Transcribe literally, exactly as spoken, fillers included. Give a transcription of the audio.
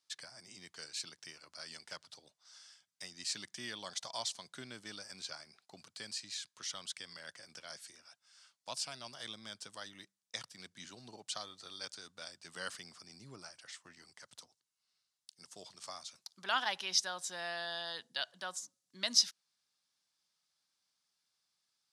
en Ineke selecteren bij Young Capital. En die selecteer je langs de as van kunnen, willen en zijn. Competenties, persoonskenmerken en drijfveren. Wat zijn dan elementen waar jullie echt in het bijzonder op zouden letten bij de werving van die nieuwe leiders voor Young Capital? In de volgende fase. Belangrijk is dat, uh, dat, dat mensen